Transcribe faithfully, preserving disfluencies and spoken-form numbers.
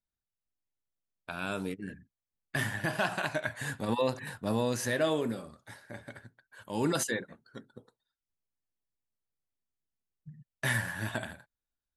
Ah, mira. Vamos, vamos cero a uno. O uno cero.